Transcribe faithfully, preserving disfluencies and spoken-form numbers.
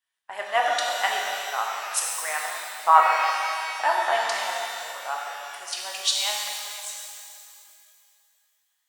I have never told anybody about them except Grandma and Father, but I would like to have you know about them because you understand things.